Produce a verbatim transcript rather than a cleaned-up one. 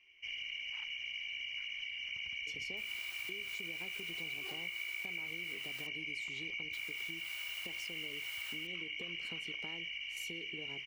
Et tu verras que de temps en temps, ça m'arrive d'aborder des sujets un petit peu plus personnels. Mais le thème principal, c'est le rap.